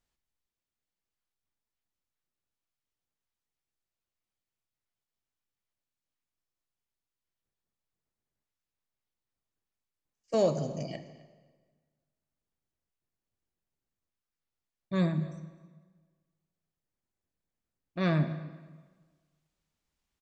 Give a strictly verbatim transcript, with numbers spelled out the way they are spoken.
そうだね。うん、うん。